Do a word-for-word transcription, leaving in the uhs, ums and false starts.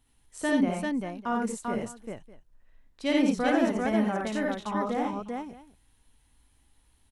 Sunday, Sunday, August fifth. Jenny's brothers have been at our church all day.